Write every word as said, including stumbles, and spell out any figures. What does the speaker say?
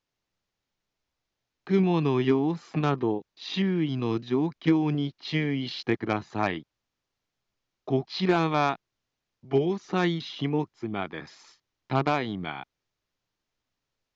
雲の様子など周囲の状況に注意してください。こちらは防災下妻です。ただいま。